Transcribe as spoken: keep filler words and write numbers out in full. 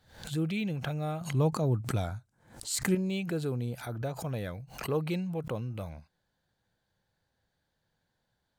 जुदि नोंथाङा लग आउटब्ला, स्क्रिननि गोजौनि आगदा खनायाव लॉग इन बटन दं।